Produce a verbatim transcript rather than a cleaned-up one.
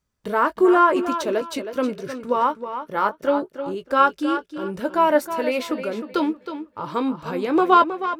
Dracula इति चलच्चित्रं दृष्ट्वा रात्रौ एकाकी अन्धकारस्थलेषु गन्तुम् अहं भयम् अवाप्।